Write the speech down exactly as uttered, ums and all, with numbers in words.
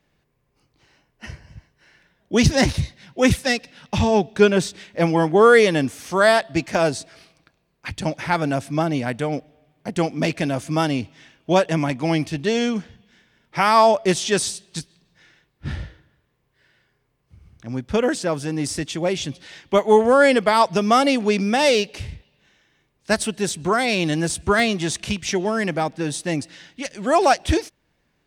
We think, we think, oh goodness, and we're worrying and fret because I don't have enough money. I don't, I don't make enough money. What am I going to do? How? It's just, just and we put ourselves in these situations. But we're worrying about the money we make. That's what this brain, and this brain just keeps you worrying about those things. Yeah, real life, two,